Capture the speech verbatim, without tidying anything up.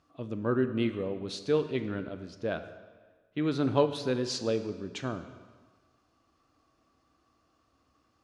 of the murdered Negro was still ignorant of his death. He was in hopes that his slave would return.